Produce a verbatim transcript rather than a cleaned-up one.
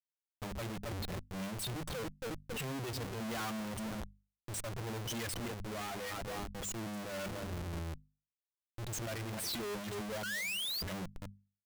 un paio di progetti. Innanzitutto ci invece prendiamo questa tecnologia spirituale sul, sulla redenzione, sull'uomo